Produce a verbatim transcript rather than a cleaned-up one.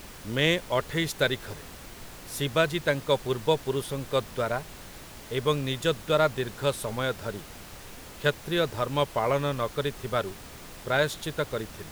मे अठाईस तारिखରେ ଶିବାଜୀ ତାଙ୍କ ପୂର୍ବପୁରୁଷଙ୍କ ଦ୍ୱାରା ଏବଂ ନିଜ ଦ୍ୱାରା ଦୀର୍ଘ ସମୟ ଧରି କ୍ଷତ୍ରିୟ ଧର୍ମ ପାଳନ ନକରିଥିବାରୁ ପ୍ରାୟଶ୍ଚିତ୍ତ କରିଥିଲେ ।